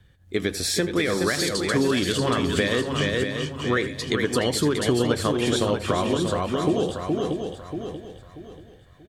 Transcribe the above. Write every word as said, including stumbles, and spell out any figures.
If it's a simply a rest tool, you just want to veg, veg, great. If it's also a tool that helps you solve problems, cool.